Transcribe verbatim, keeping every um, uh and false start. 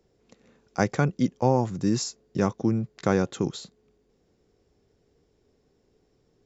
I can't eat all of this Ya Kun Kaya Toast